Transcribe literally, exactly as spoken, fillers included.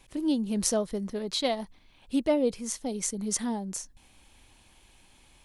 Flinging himself into a chair, he buried his face in his hands.